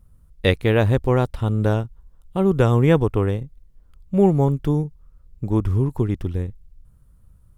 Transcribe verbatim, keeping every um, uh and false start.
একেৰাহে পৰা ঠাণ্ডা আৰু ডাৱৰীয়া বতৰে মোৰ মনটো গধুৰ কৰি তোলে।